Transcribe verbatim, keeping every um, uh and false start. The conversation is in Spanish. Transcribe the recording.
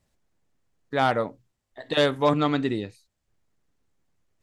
Claro. Entonces vos no mentirías.